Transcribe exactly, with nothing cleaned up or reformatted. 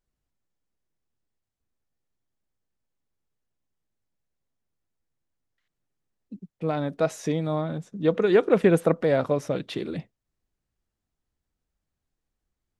La neta, sí, ¿no? Es- Yo, pre- yo prefiero estar pegajoso al chile.